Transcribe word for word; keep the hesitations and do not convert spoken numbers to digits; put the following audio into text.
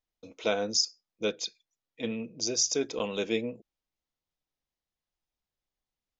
plans that insisted on living